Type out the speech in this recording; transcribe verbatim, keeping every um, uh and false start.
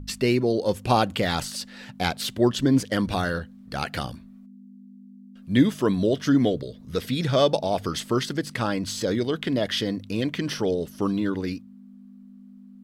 stable of podcasts at sportsmans empire dot com. New from Moultrie Mobile, the Feed Hub offers first-of-its-kind cellular connection and control for nearly